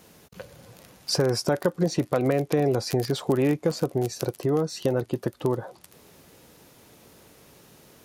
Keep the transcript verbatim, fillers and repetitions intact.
Se destaca principalmente en las ciencias jurídicas, administrativas y en arquitectura.